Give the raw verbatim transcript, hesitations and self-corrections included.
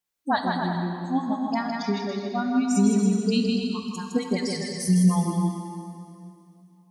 歡迎嚟科學家處理關於使用機器學習的日常事務。